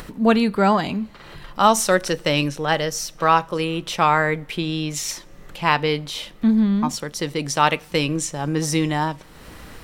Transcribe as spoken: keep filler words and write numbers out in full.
What are you growing? All sorts of things. Lettuce, broccoli, chard, peas, cabbage, mm-hmm. all sorts of exotic things. Uh, Mizuna.